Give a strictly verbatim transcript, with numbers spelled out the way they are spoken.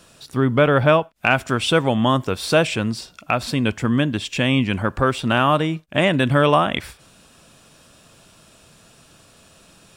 Through BetterHelp, after several months of sessions, I've seen a tremendous change in her personality and in her life.